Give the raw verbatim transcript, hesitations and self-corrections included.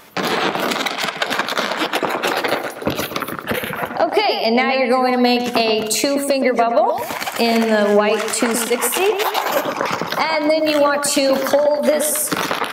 Okay, and now you're going to make a two finger bubble in the white two sixty. And then you want to pull this